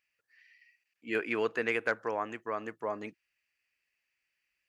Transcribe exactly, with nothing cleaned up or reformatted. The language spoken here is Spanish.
Y, y vos tenés que estar probando y probando y probando.